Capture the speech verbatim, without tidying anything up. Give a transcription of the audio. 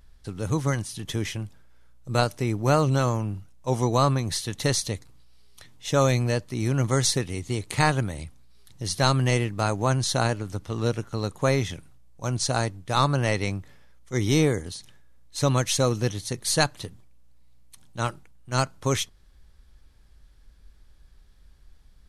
of the Hoover Institution about the well-known, overwhelming statistic showing that the university, the academy, is dominated by one side of the political equation, one side dominating for years, so much so that it's accepted, not not pushed